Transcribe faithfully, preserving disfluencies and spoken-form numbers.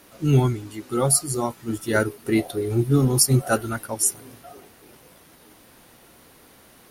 Um homem de grossos óculos de aro preto e um violão sentado na calçada.